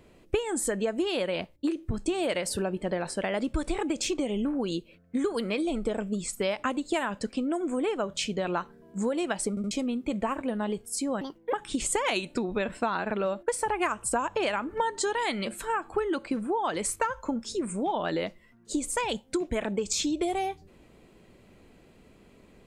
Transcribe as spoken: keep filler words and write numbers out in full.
pensa di avere il potere sulla vita della sorella, di poter decidere lui. Lui nelle interviste ha dichiarato che non voleva ucciderla, voleva semplicemente darle una lezione. Ma chi sei tu per farlo? Questa ragazza era maggiorenne, fa quello che vuole, sta con chi vuole. Chi sei tu per decidere